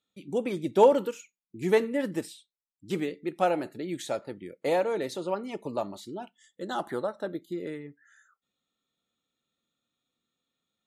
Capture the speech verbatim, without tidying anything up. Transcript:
bu bilgi doğrudur, güvenilirdir gibi bir parametreyi yükseltebiliyor. Eğer öyleyse o zaman niye kullanmasınlar? E ne yapıyorlar? Tabii ki e,